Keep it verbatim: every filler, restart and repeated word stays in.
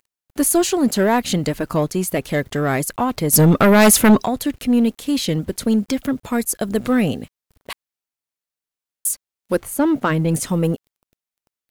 The social interaction difficulties that characterize autism arise from altered communication between different parts of the brain, with some findings homing